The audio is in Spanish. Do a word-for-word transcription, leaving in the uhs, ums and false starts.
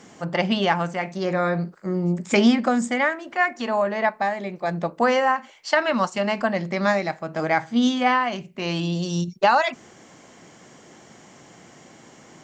con tres vidas, o sea, quiero mm, seguir con cerámica, quiero volver a pádel en cuanto pueda. Ya me emocioné con el tema de la fotografía, este, y, y ahora